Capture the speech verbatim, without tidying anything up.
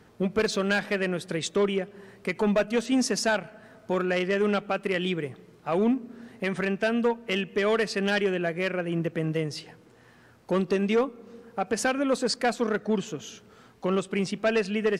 un personaje de nuestra historia que combatió sin cesar por la idea de una patria libre, aún enfrentando el peor escenario de la guerra de independencia. Contendió, a pesar de los escasos recursos, con los principales líderes